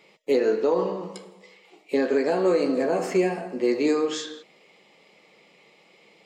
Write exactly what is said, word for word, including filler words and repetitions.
el don, el regalo en gracia de Dios